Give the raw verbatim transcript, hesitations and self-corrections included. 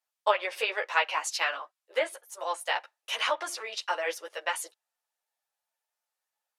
on your favorite podcast channel. This small step can help us reach others with the message.